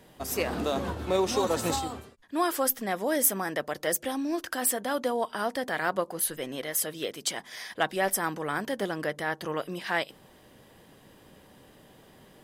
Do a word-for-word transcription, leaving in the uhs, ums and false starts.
Da, mai ușor răsneșit. Nu a fost nevoie să mă îndepărtez prea mult ca să dau de o altă tarabă cu suvenire sovietice. La piața ambulantă de lângă teatrul Mihai